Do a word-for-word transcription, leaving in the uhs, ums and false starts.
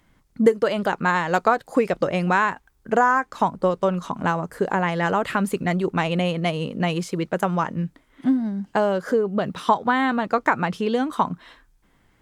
ดึงตัวเองกลับมาแล้วก็คุยกับตัวเองว่ารากของตัวตนของเราอะคืออะไรแล้วเราทำสิ่งนั้นอยู่ไหมในในในชีวิตประจำวันเออคือเหมือนเพราะว่ามันก็กลับมาที่เรื่องของ